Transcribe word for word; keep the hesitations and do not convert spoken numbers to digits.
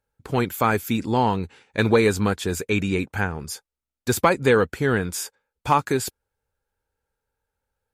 point five feet long, and weigh as much as eighty-eight pounds. Despite their appearance, Pacus